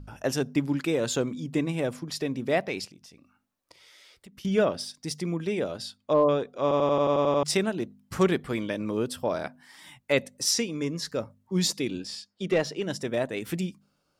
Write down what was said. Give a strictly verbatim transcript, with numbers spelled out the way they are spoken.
altså det vulgære, som i denne her fuldstændig hverdagslige ting. Det piger os, det stimulerer os, og, og tænder lidt på det på en eller anden måde, tror jeg. At se mennesker udstilles i deres inderste hverdag, fordi